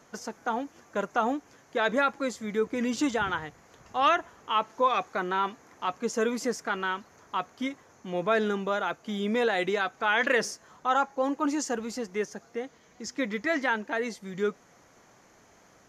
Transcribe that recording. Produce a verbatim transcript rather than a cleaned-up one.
सकता हूँ करता हूँ कि अभी आपको इस वीडियो के नीचे जाना है और आपको आपका नाम, आपके सर्विसेज का नाम, आपकी मोबाइल नंबर, आपकी ईमेल आईडी, आपका एड्रेस और आप कौन कौन सी सर्विसेज दे सकते हैं इसकी डिटेल जानकारी इस वीडियो